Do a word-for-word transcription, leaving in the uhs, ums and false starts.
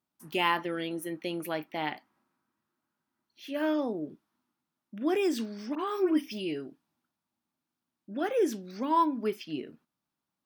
gatherings and things like that. Yo, what is wrong with you? What is wrong with you?